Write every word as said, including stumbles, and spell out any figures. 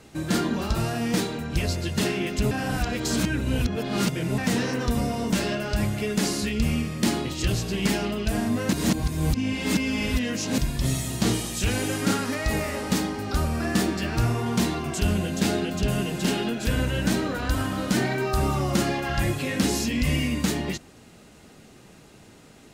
Why? Yesterday you told me like silver, but I've been and all that I can see is just a yellow lemon. Here's turning my head up and down, turning, turning, turning, turning, turning around, and all that I can see is